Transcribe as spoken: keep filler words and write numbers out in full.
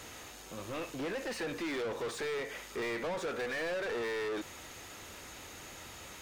Uh-huh. Y en este sentido, José, eh, vamos a tener... Eh,